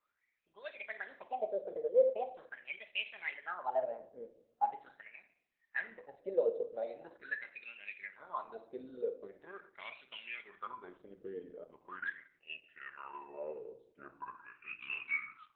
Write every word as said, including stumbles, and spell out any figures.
growth depend பண்ணி second choose பண்றது space choose பண்ணுங்க. எந்த ஸ்பேஸ்ல நான் இதுதான் வளருவேன் அப்படி சூஸ் பண்ணுங்க. அண்ட் ஸ்கில் ஆல்சோ நான் எந்த ஸ்கில்ல கத்துக்கணும்னு நினைக்கிறேனோ அந்த ஸ்கில் போயிட்டு காசு கம்மியா கொடுத்தாலும் தயவு செஞ்சு போய் அதுல போயிடுங்க. ஓகே நான்